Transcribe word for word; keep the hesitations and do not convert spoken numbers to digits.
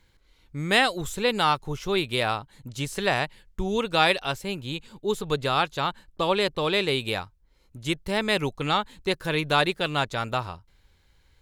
में उसलै नाखुश होई गेआ जिसलै टूर गाइड असें गी उस बजारै चा तौले-तौले लेई गेआ जित्थै में रुकना ते खरीदारी करना चांह्‌दा हा।